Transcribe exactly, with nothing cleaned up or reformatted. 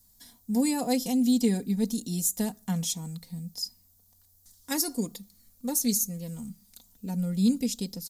wo ihr euch ein Video über die Ester anschauen könnt. Also gut, was wissen wir nun? Lanolin besteht aus